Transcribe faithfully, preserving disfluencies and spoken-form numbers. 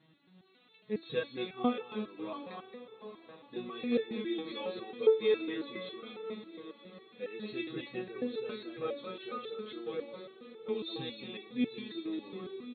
It set me high on a rock. Then my head immediately also took me against his shroud. At his sacred tent I will sacrifice myself to joy. I will sing and make music to the Lord.